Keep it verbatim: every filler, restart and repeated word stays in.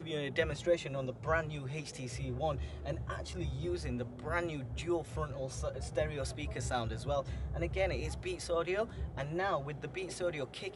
A demonstration on the brand new H T C One and actually using the brand new dual frontal stereo speaker sound as well. And again, it is Beats Audio, and now with the Beats Audio kick